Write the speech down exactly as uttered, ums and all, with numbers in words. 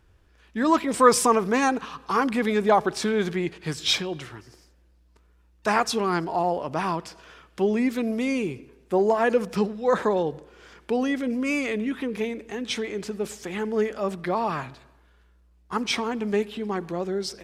You're looking for a son of man. I'm giving you the opportunity to be his children. That's what I'm all about. Believe in me, the light of the world. Believe in me, and you can gain entry into the family of God. I'm trying to make you my brothers